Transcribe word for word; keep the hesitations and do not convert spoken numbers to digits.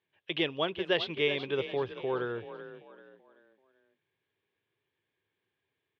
Again, one possession game into the fourth quarter.